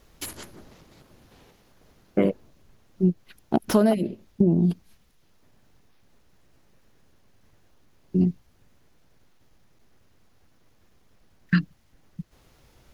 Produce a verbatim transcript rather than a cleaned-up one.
네. 음. 어, 저는, 음, 음.